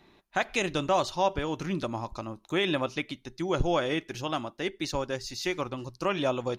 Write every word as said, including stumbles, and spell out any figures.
Häkkerid on taas H B O'd ründama hakanud. Kui eelnevalt lekitati uue hooaja eetris olemata episoode, siis seekord on kontrolli alla võetud